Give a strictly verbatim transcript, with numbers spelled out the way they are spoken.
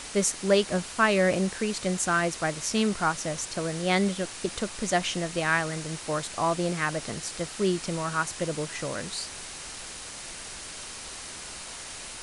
This lake of fire increased in size by the same process till in the end it took possession of the island and forced all the inhabitants to flee to more hospitable shores.